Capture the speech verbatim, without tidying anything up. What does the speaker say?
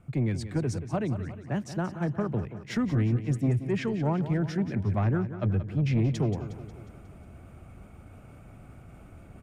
Looking as good as a putting green, that's not hyperbole. TruGreen is the official lawn care treatment provider of the P G A Tour.